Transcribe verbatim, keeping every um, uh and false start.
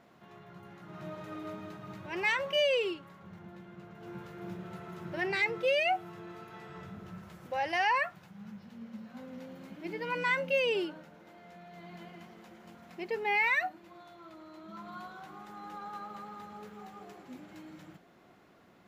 তোমার নাম কি? তোমার নাম কি বলো? মিঠু তোমার নাম কি? মিঠু ম্যাম